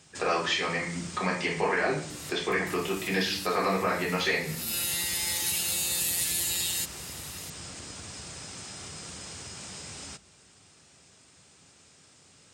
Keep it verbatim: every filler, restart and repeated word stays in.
traducción en, como en tiempo real. Entonces, por ejemplo, tú tienes, estás hablando con alguien, no sé, en,